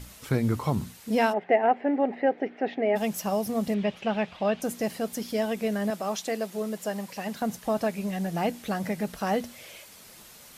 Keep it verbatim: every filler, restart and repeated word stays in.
Fällen gekommen? Ja, auf der A fünfundvierzig zwischen Ehringshausen und dem Wetzlarer Kreuz ist der vierzigjährige in einer Baustelle wohl mit seinem Kleintransporter gegen eine Leitplanke geprallt.